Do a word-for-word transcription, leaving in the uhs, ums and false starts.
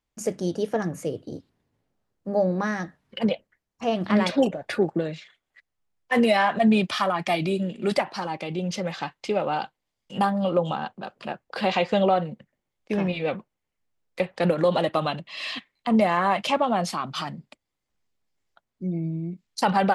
สกีที่ฝรั่งเศสอีก งงมาก อันเนี้ย แพงออันะไร? นี้ถูกอะ ถูกเลย อันเนี้ยมันมี Paragliding รู้จัก Paragliding ใช่ไหมคะ? ที่แบบว่านั่งลงมาแบบ แบบคล้าย ๆ เครื่องร่อน ที่คมั่นะ มีแบบ ก กระโดดร่ม อะไรประมาณนั้น อันเนี้ยแค่ประมาณ สามพัน อืม สามพัน